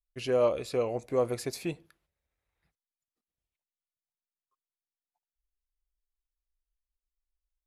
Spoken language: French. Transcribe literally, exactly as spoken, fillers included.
J'ai euh, j'ai rompu avec cette fille.